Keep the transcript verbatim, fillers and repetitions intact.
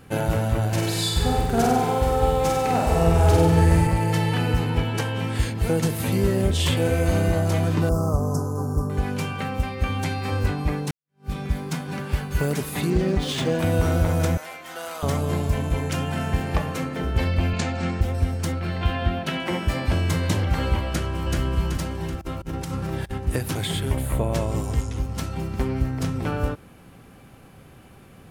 For the future, no. For the future, no. If I should fall,